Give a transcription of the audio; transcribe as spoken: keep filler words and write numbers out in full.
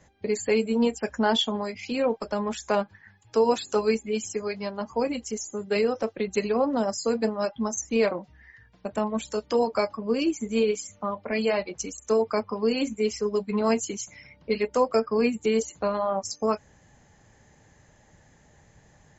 присоединиться к нашему эфиру, потому что то, что вы здесь сегодня находитесь, создает определенную особенную атмосферу. Потому что то, как вы здесь а, проявитесь, то, как вы здесь улыбнетесь, или то, как вы здесь а, всплакнете,